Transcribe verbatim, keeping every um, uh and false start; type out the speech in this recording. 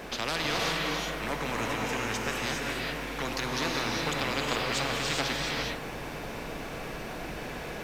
salarios, no como retribución en especie, contribuyendo al impuesto a la renta de las personas físicas y